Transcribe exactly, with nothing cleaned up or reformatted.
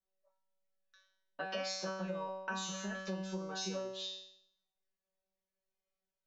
Aquesta, però, ha sofert transformacions.